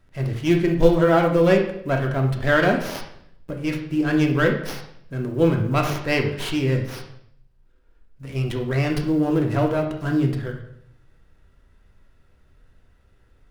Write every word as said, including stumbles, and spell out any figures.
And if you can pull her out of the lake, let her come to paradise. But if the onion breaks, then the woman must stay where she is. The angel ran to the woman and held out the onion to her.